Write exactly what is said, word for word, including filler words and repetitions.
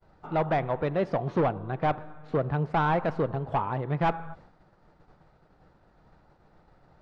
เราแบ่งออกเป็นได้สองส่วนนะครับส่วนทางซ้ายกับส่วนทางขวาเห็นไหมครับ